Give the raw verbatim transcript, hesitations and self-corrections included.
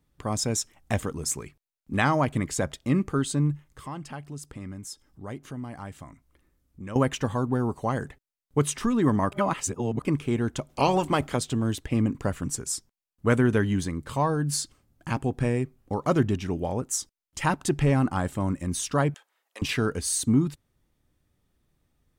process effortlessly. Now I can accept in-person, contactless payments right from my iPhone. No extra hardware required. What's truly remarkable is that Zillow can cater to all of my customers' payment preferences. Whether they're using cards, Apple Pay, or other digital wallets, Tap to Pay on iPhone and Stripe ensure a smooth